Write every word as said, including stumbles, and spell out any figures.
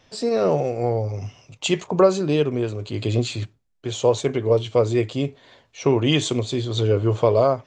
Assim, é um, um típico brasileiro mesmo aqui, que a gente, o pessoal sempre gosta de fazer aqui. Chouriço, não sei se você já viu falar.